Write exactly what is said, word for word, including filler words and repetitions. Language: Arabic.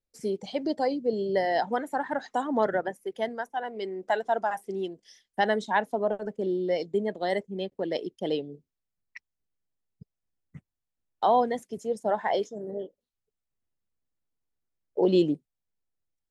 بصي تحبي طيب ال... هو انا صراحه رحتها مره بس كان مثلا من ثلاث اربع سنين. فانا مش عارفه برضك ال- الدنيا اتغيرت هناك ولا ايه الكلام. اه ناس كتير صراحه قالت لي ان هي. قولي لي.